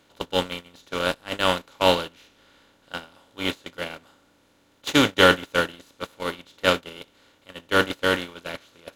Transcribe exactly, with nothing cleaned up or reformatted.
multiple meanings to it. I know in college, uh, we used to grab two dirty thirties before each tailgate, and a dirty thirty was actually a